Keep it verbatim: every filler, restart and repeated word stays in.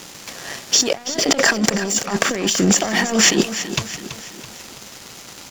He added that the company's operations are healthy.